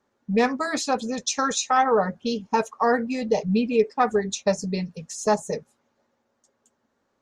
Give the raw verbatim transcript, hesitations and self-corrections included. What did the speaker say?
Members of the church hierarchy have argued that media coverage has been excessive.